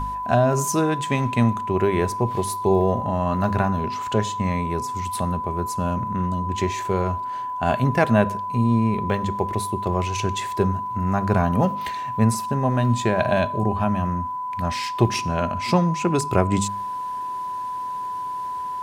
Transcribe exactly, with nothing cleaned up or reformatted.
z dźwiękiem, który jest po prostu nagrany już wcześniej, jest wrzucony powiedzmy gdzieś w internet i będzie po prostu towarzyszyć w tym nagraniu. Więc w tym momencie uruchamiam nasz sztuczny szum, żeby sprawdzić,